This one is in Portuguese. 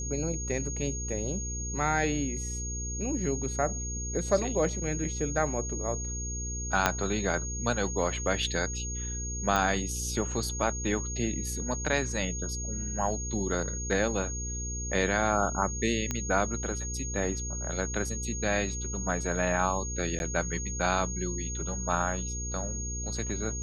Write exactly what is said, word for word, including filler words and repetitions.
Eu não entendo quem tem, mas não julgo, sabe? Eu só não Sim. gosto mesmo do estilo da moto alta. Ah, tô ligado. Mano, eu gosto bastante. Mas se eu fosse pra ter, eu teria uma trezentos com uma altura dela. Era a B M W trezentos e dez, mano. Ela é trezentos e dez e tudo mais. Ela é alta e é da B M W e tudo mais. Então, com certeza